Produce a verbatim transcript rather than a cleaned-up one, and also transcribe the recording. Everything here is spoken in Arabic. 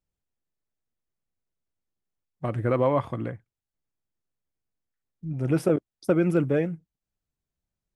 بعد كده بوخ ولا ايه؟ ده لسه لسه بينزل باين.